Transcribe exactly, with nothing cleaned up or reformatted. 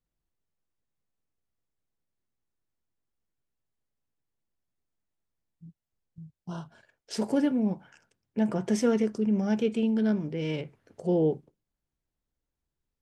あ、そこでも、なんか私は逆にマーケティングなので、こう、